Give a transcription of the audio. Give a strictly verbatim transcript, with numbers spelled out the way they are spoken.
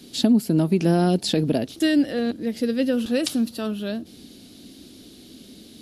Trzemu synowi dla trzech braci. Syn, jak się dowiedział, że jestem w ciąży,